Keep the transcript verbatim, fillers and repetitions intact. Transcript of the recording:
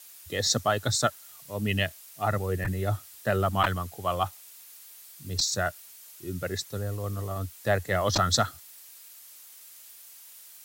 oikeassa paikassa omine arvoinen ja tällä maailmankuvalla, missä ympäristöllä ja luonnolla on tärkeä osansa.